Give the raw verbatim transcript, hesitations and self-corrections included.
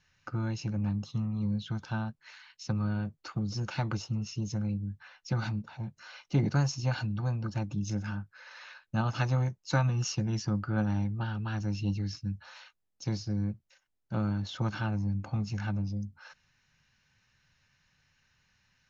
歌写的难听，有人说他什么吐字太不清晰之类的，就很很就有段时间很多人都在抵制他，然后他就专门写了一首歌来骂骂这些就是就是呃说他的人，抨击他的人。